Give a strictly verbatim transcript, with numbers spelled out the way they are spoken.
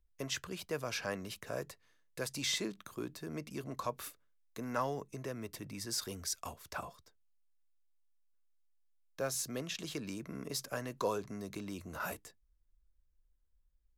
entspricht der Wahrscheinlichkeit, dass die Schildkröte mit ihrem Kopf genau in der Mitte dieses Rings auftaucht. Das menschliche Leben ist eine goldene Gelegenheit.